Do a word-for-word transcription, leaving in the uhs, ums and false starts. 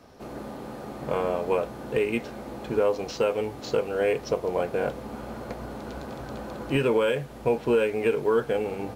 uh, what, eight, two thousand seven, seven or eight, something like that. Either way, hopefully I can get it working and